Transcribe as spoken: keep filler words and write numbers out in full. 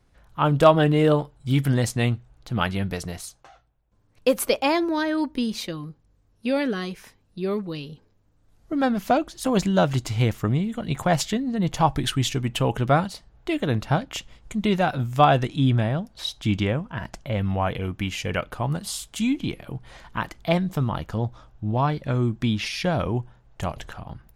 I'm Dom O'Neill. You've been listening to Mind Your Own Business. It's the M Y O B show. Your life, your way. Remember, folks, it's always lovely to hear from you. If you've got any questions, any topics we should be talking about, do get in touch. You can do that via the email studio at m y o b show dot com. That's studio at M for Michael, Y O B show dot com.